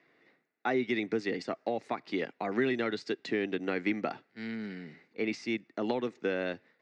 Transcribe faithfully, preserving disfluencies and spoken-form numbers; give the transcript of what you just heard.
are you getting busier? He's like, oh, fuck yeah. I really noticed it turned in November. Mm. And he said a lot of the